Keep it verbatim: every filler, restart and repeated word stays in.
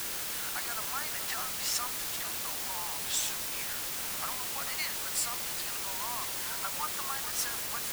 I got a mind that tells me something's gonna go wrong soon here. I don't know what it is, but something's gonna go wrong. I want the mind that says, what's